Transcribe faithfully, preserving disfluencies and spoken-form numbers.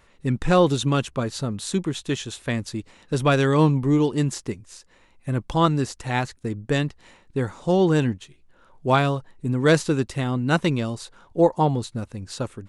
impelled as much by some superstitious fancy as by their own brutal instincts, and upon this task they bent their whole energy, while in the rest of the town nothing else, or almost nothing, suffered